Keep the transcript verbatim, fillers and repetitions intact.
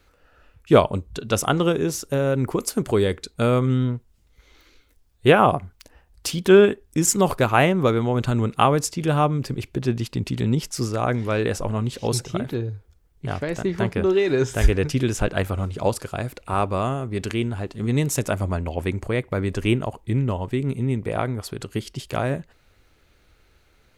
Ja, und das andere ist äh, ein Kurzfilmprojekt. Ähm, ja, Titel ist noch geheim, weil wir momentan nur einen Arbeitstitel haben. Tim, ich bitte dich, den Titel nicht zu sagen, weil er ist auch noch nicht ausgereift. Titel? Ich ja, weiß nicht, wovon du redest. Danke, der Titel ist halt einfach noch nicht ausgereift, aber wir drehen halt, wir nennen es jetzt einfach mal Norwegen-Projekt, weil wir drehen auch in Norwegen, in den Bergen, das wird richtig geil.